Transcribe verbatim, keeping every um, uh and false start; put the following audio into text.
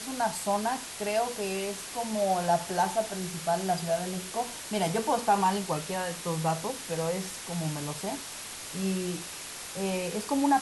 una zona, creo que es como la plaza principal en la Ciudad de México. Mira, yo puedo estar mal en cualquiera de estos datos, pero es como me lo sé. Y eh, es como una